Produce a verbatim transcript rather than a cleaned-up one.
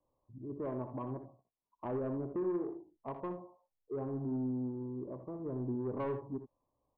Itu enak banget. Ayamnya tuh apa yang di apa yang di roast gitu.